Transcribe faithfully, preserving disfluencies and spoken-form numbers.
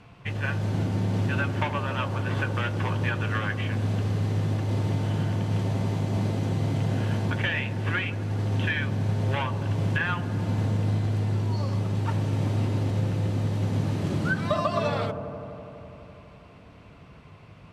You'll then follow that up with the seatbelt towards the other direction. Okay, three, two, one, now.